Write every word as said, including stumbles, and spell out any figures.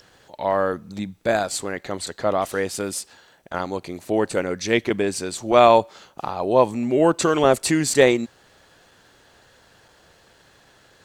are the best when it comes to cutoff races, and I'm looking forward to it. I know Jacob is as well. Uh, we'll have more Turn Left Tuesday.